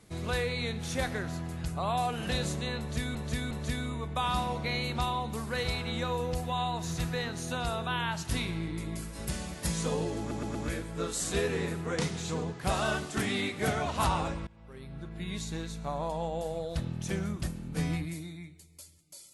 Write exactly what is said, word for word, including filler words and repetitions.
Playing checkers or listening to, to, to a ball game on the radio while sipping some iced tea. So if the city breaks your country girl heart, bring the pieces home to me.